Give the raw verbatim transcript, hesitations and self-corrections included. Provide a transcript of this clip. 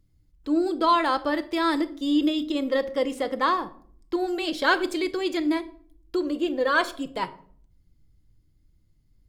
तूं दौड़ा पर ध्यान की नेईं केंदरत करी सकदा? तूं म्हेशा विचलत होई जन्ना ऐं। तूं मिगी निराश कीता ऐ।